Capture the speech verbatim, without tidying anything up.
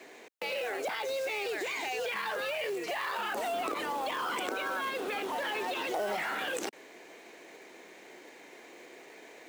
Daddy me! No, you don't! No, I feel like I've been